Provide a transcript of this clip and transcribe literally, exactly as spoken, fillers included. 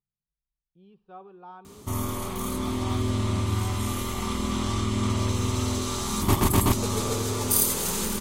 ई सब लामी